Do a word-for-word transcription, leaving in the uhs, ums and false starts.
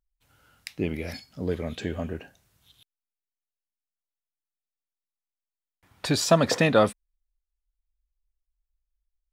There we go, I'll leave it on two hundred. To some extent I've